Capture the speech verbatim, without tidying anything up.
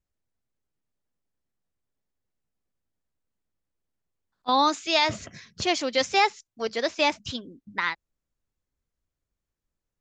哦，C S 确实，我觉得 C S，我觉得 C S 挺难。